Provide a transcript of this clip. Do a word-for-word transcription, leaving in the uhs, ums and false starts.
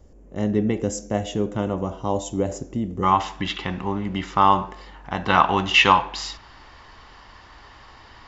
and they make a special kind of a house recipe broth which can only be found at their own shops.